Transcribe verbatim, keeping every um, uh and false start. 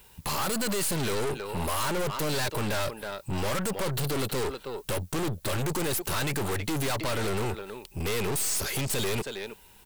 భారతదేశంలో మానవత్వం లేకుండా మొరటు పద్ధతులతో డబ్బులు దండుకునే స్థానిక వడ్డీ వ్యాపారులను నేను సహించలేను.